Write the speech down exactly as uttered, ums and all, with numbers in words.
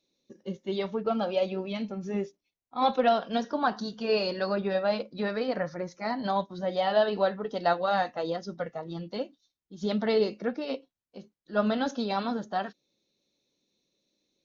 Este, yo fui cuando había lluvia, entonces, no, pero no es como aquí que luego llueve, llueve y refresca, no, pues allá daba igual porque el agua caía súper caliente y siempre, creo que es- lo menos que llegamos a estar